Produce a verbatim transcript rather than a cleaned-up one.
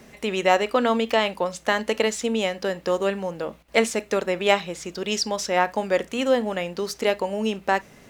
actividad económica en constante crecimiento en todo el mundo. El sector de viajes y turismo se ha convertido en una industria con un impacto